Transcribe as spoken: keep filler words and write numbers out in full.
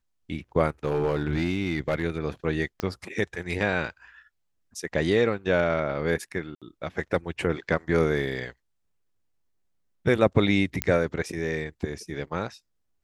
Y cuando volví, varios de los proyectos que tenía se cayeron. Ya ves que el- afecta mucho el cambio de, de la política de presidentes y demás.